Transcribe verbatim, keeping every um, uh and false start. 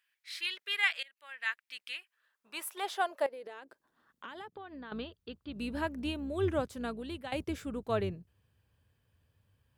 শিল্পীরা এরপর রাগটিকে বিশ্লেষণকারী রাগ আলাপন নামে একটি বিভাগ দিয়ে মূল রচনাগুলি গাইতে শুরু করেন।